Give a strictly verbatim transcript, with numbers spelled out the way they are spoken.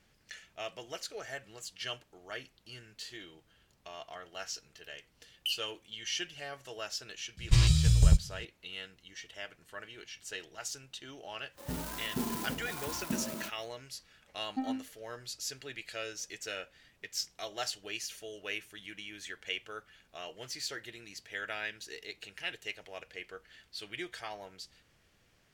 Uh, but let's go ahead and let's jump right into uh, our lesson today. So you should have the lesson. It should be linked in the website, and you should have it in front of you. It should say Lesson two on it. And I'm doing most of this in columns um, on the forms simply because it's a it's a less wasteful way for you to use your paper. Uh, once you start getting these paradigms, it, it can kind of take up a lot of paper. So we do columns.